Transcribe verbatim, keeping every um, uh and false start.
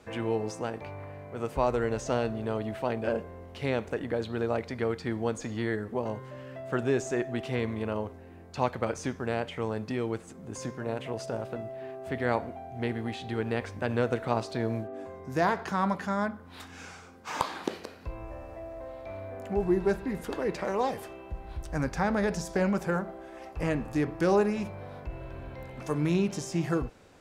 Jules, like with a father and a son, you know, you find a camp that you guys really like to go to once a year. Well, for this, it became, you know, talk about supernatural and deal with the supernatural stuff and figure out maybe we should do a next another costume. That Comic-Con will be with me for my entire life. And the time I got to spend with her and the ability for me to see her